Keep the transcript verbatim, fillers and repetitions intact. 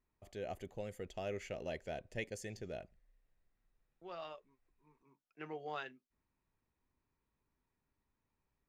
after after calling for a title shot like that? Take us into that. Well, number one,